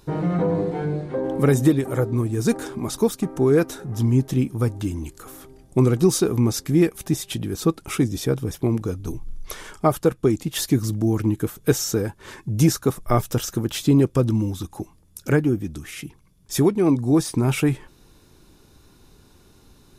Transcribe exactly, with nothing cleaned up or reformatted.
В разделе «Родной язык» московский поэт Дмитрий Воденников. Он родился в Москве в тысяча девятьсот шестьдесят восьмом году. Автор поэтических сборников, эссе, дисков авторского чтения под музыку, радиоведущий. Сегодня он гость нашей